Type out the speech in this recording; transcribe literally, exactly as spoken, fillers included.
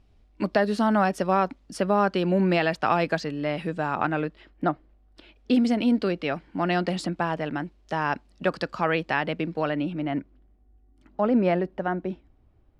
Mutta täytyy sanoa, että se, va- se vaatii mun mielestä aika silleen hyvää analyyt. No, ihmisen intuitio, moni on tehnyt sen päätelmän. Tämä doktor Curry, tämä Debin puolen ihminen, oli miellyttävämpi